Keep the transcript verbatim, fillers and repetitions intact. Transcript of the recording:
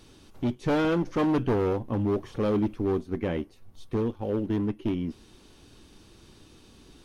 He turned from the door and walked slowly towards the gate, still holding the keys.